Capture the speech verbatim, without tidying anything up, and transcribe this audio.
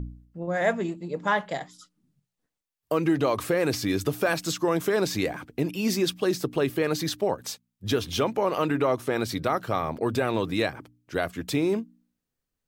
wherever you get your podcasts. Underdog Fantasy is the fastest growing fantasy app and easiest place to play fantasy sports. Just jump on underdog fantasy dot com or download the app. Draft your team,